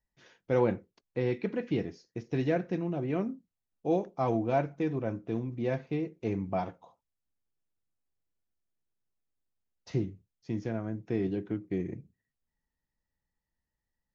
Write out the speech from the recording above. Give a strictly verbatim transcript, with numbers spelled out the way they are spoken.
Pero bueno, eh, ¿qué prefieres? ¿Estrellarte en un avión o ahogarte durante un viaje en barco? Sí, sinceramente yo creo que